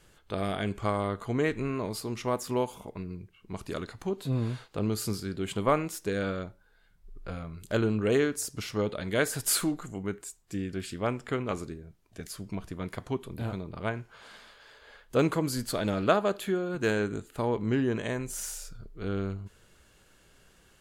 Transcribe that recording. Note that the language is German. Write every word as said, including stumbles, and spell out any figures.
da ein paar Kometen aus so einem schwarzen Loch und macht die alle kaputt. Mhm. Dann müssen sie durch eine Wand. Der ähm, Alan Rails beschwört einen Geisterzug, womit die durch die Wand können. Also die, der Zug macht die Wand kaputt und die ja. können dann da rein. Dann kommen sie zu einer Lavatür. Der Million Ants äh,